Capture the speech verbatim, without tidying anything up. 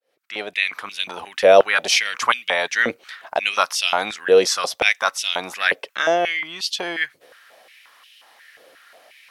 David then comes into the hotel. We had to share a twin bedroom. I know that sounds really suspect. That sounds like, oh, you used to...